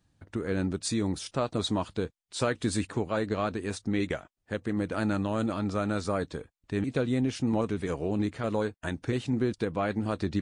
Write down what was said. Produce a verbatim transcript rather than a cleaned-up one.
aktuellen Beziehungsstatus machte, zeigte sich Coray gerade erst mega happy mit einer neuen an seiner Seite, dem italienischen Model Veronica Loy. Ein Pärchenbild der beiden hatte die